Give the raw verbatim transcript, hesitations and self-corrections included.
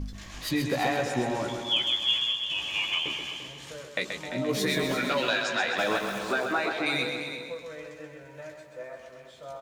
She needs to ask Lauren. Hey, I know she didn't want to know last night. Like, last night she